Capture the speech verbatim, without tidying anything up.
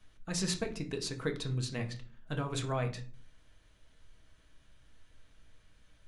I suspected that Sir Crichton was next, and I was right.